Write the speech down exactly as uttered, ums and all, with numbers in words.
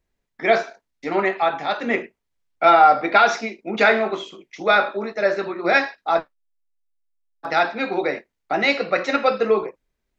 ग्रस्त, जिन्होंने आध्यात्मिक विकास की ऊंचाइयों को छुआ, पूरी तरह से वो जो है आध्यात्मिक हो गए। अनेक वचनबद्ध लोग